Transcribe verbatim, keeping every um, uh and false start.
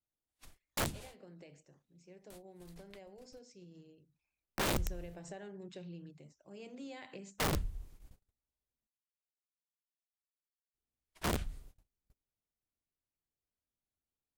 Era el contexto, ¿no es cierto? Hubo un montón de abusos y se sobrepasaron muchos límites. Hoy en día es